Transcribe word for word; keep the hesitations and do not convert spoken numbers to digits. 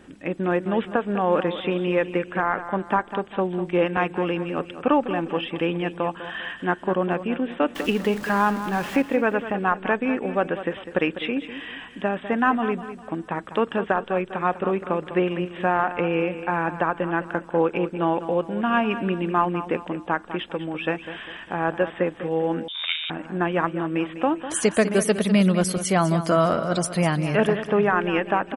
едно едноставно решение дека контактот со луѓе е најголемиот проблем во ширењето на коронавирусот и дека се треба да се направи ова да се спречи, да се намали контактот, затоа и таа бројка од две лица е а, дадена како едно од најминималните контакти што може а, да се во на јавно место. Сепак да се применува социјалното растојание. Растојание, да.